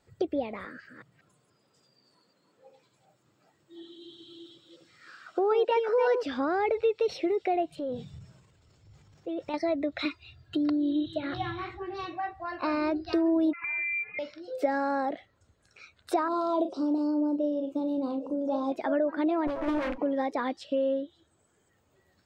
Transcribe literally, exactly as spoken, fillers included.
টিপিয়ারা ওই দেখো ঝড় দিতে শুরু করেছে। দেখো দুখা তিন চার এক দুই চার চারখানা আমাদের এখানে নারকেল গাছ, আবার ওখানে অনেকগুলো নারকেল গাছ আছে।